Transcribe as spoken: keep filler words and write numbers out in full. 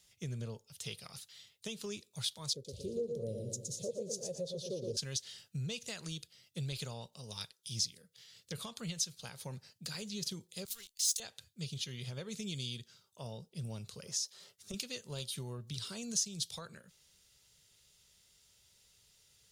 in the middle of takeoff. Thankfully, our sponsor, Halo Brands, is helping Side Hustle Show listeners make that leap and make it all a lot easier. Their comprehensive platform guides you through every step, making sure you have everything you need all in one place. Think of it like your behind-the-scenes partner.